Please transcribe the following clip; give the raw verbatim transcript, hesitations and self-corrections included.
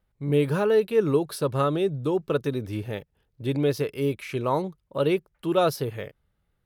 मेघालय के लोकसभा में दो प्रतिनिधि हैं, जिनमें से एक शिल्लॉंग और एक तुरा से हैं।